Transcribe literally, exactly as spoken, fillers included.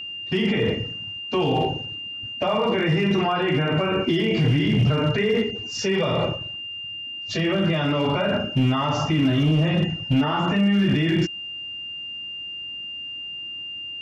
ठीक है, तो तब ग्रहे तुम्हारे घर पर एक भी भ्रत्ते सेवक सेवक या नौकर नास्ति नहीं है। नास्ते में भी देव